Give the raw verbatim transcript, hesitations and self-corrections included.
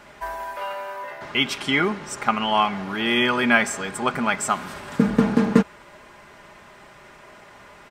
H Q is coming along really nicely. It's looking like something.